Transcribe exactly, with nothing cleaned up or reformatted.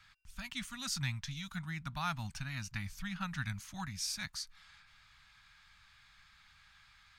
Thank you for listening to You Can Read the Bible. Today is day three hundred forty-six.